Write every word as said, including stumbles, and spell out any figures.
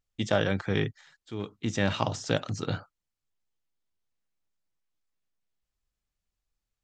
一家人可以住一间 house 这样子。